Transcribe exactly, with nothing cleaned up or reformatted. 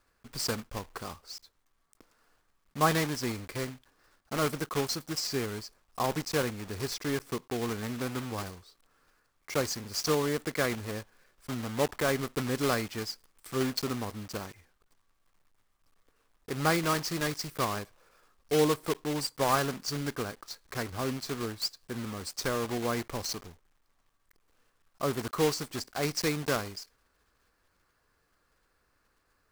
one percent Podcast. My name is Ian King, and over the course of this series I'll be telling you the history of football in England and Wales, tracing the story of the game here from the mob game of the Middle Ages through to the modern day. In May nineteen eighty-five, all of football's violence and neglect came home to roost in the most terrible way possible. Over the course of just eighteen days,